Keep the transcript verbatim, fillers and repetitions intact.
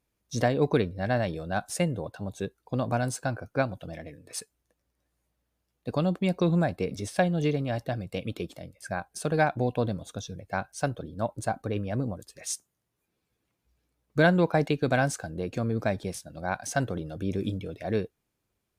時代遅れにならないような鮮度を保つ、このバランス感覚が求められるんです。で、この文脈を踏まえて実際の事例に当てはめて見ていきたいんですが、それが冒頭でも少し触れたサントリーのザ・プレミアム・モルツです。ブランドを変えていくバランス感で興味深いケースなのがサントリーのビール飲料である